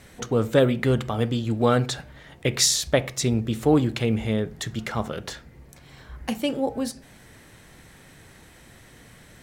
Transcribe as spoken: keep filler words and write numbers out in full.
were very good, but maybe you weren't expecting before you came here to be covered? I think what was